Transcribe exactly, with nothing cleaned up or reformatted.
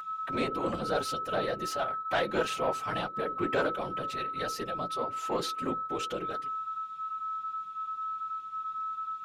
मे दोन हजार सतरा ह्या दिसा टायगर श्रॉफ हाणें आपल्या ट्विटर अकाउंटाचेर ह्या सिनेमाचो फर्स्ट लूक पोस्टर घातलो.